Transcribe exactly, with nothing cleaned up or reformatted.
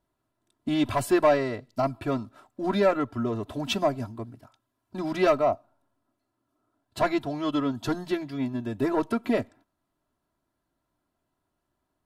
이 밧세바의 남편 우리아를 불러서 동침하게 한 겁니다. 근데 우리아가 자기 동료들은 전쟁 중에 있는데 내가 어떻게